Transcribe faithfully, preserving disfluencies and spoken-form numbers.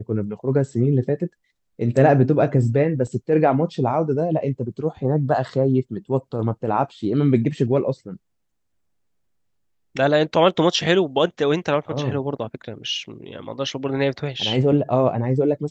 كنا بنخرجها السنين اللي فاتت. انت لا بتبقى كسبان، بس بترجع ماتش العودة ده لا انت بتروح هناك بقى خايف متوتر، ما بتلعبش يا اما ما بتجيبش جوال اصلا. لا لا، انتوا عملتوا ماتش حلو، وانت وانت عملت ماتش اه حلو برضه على فكره، مش يعني ما اقدرش اقول برضه ان هي بقت انا وحش. عايز اقول اه انا عايز اقول لك